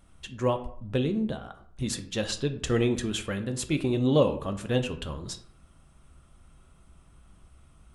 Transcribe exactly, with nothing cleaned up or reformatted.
Drop Belinda, he suggested, turning to his friend and speaking in low, confidential tones.